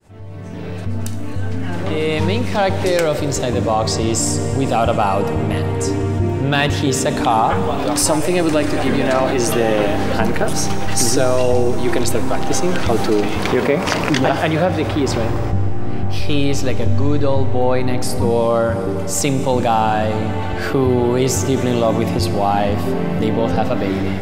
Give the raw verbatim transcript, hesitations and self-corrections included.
The main character of Inside the Box is, without a doubt, Matt. Matt, he's a cop. Something I would like to give you now is the handcuffs, mm-hmm. so you can start practicing how to... You okay? Yeah. And you have the keys, right? He's like a good old boy next door, simple guy, who is deeply in love with his wife. They both have a baby.